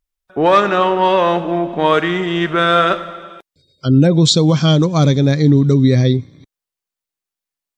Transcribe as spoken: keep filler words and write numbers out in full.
ونراه قريبا annaguse waxaan u aragnaa inuu dhow yahay